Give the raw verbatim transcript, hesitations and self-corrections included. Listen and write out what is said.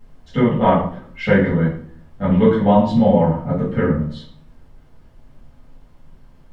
stood back shakily, and looked once more at the pyramids.